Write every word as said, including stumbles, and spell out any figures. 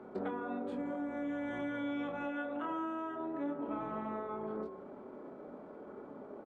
an Türen angebracht.